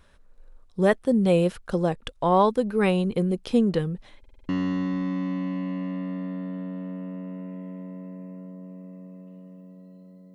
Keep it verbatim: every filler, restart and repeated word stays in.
Let the knave collect all the grain in the kingdom